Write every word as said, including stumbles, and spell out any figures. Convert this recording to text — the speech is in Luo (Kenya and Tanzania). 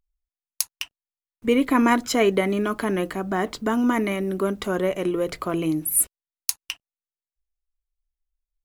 Birika mar chai Dani nokano e kabat bang' mane en gontore e lwet Collins.